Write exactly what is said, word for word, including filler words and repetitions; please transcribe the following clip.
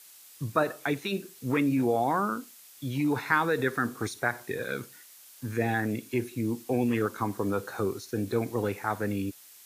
But I think when you are, you have a different perspective than if you only are come from the coast and don't really have any